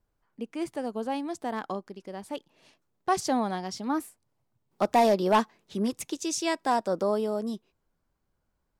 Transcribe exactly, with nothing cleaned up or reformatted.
リクエストがございましたらお送りください。パッションを流します。お便りは秘密基地シアターと同様に